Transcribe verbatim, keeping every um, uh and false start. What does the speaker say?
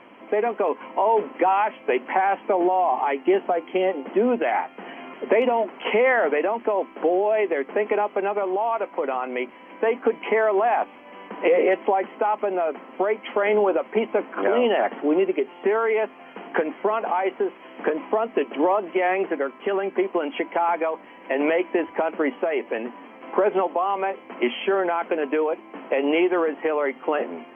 They don't go, oh, gosh, they passed a law. I guess I can't do that. They don't care. They don't go, boy, they're thinking up another law to put on me. They could care less. It's like stopping the freight train with a piece of Kleenex. Yeah. We need to get serious, confront ISIS, confront the drug gangs that are killing people in Chicago, and make this country safe. And President Obama is sure not going to do it, and neither is Hillary Clinton.